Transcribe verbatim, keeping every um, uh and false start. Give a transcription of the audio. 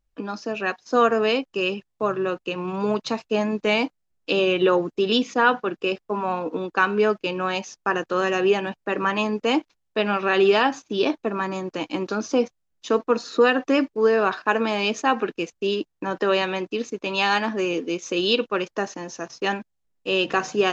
no se reabsorbe, que es por lo que mucha gente eh, lo utiliza, porque es como un cambio que no es para toda la vida, no es permanente, pero en realidad sí es permanente. Entonces yo por suerte pude bajarme de esa, porque sí, no te voy a mentir, sí tenía ganas de, de seguir por esta sensación eh, casi